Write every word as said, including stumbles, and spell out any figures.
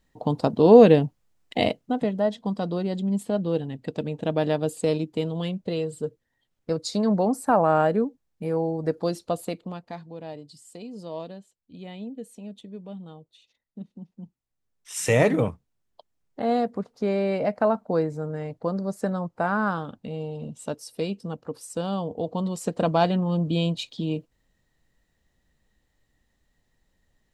Contadora, é, na verdade, contadora e administradora, né? Porque eu também trabalhava C L T numa empresa. Eu tinha um bom salário, eu depois passei por uma carga horária de seis horas e ainda assim eu tive o burnout. Sério? É, porque é aquela coisa, né? Quando você não está satisfeito na profissão, ou quando você trabalha num ambiente que